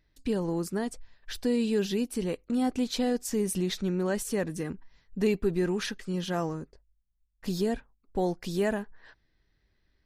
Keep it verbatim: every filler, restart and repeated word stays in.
Успела узнать, что ее жители не отличаются излишним милосердием, да и поберушек не жалуют. Кьер, Пол Кьера,